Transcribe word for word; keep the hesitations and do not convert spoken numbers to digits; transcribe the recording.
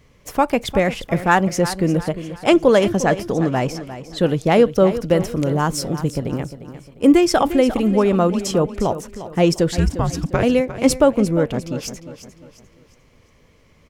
vakexperts, ervaringsdeskundigen en collega's uit het onderwijs, zodat jij op de hoogte bent van de laatste ontwikkelingen. In deze aflevering hoor je Mauricio Plat. Hij is docent maatschappijleer en spoken word artiest.